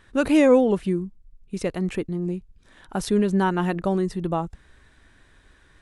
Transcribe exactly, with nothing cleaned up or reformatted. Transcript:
"Look here, all of you," he said entreatingly, as soon as Nana had gone into the bath.